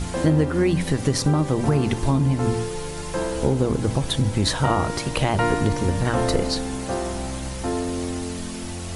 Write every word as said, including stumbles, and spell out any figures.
Then the grief of this mother weighed upon him, although at the bottom of his heart he cared but little about it.